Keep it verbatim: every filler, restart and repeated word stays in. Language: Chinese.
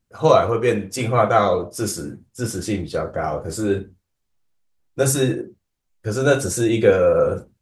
后来会变进化到致死致死性比较高，可是那是可是那只是一个